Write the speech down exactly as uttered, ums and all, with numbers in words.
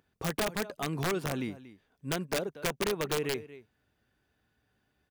फटाफट अंघोळ झाली. नंतर कपडे वगैरे